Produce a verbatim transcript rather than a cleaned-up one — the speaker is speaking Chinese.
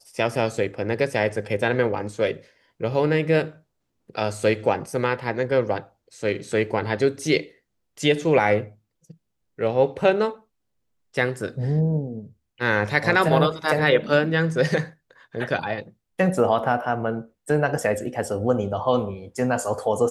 小小的水盆，那个小孩子可以在那边玩水，然后那个呃水管是吗？它那个软水水管它就接接出来，然后喷哦，这样子嗯，啊，他看哦，到摩托车他这样这样他也喷这样子，很可爱啊。这样子哦，他他们就是那个小孩子一开始问你，然后你就那时候拖着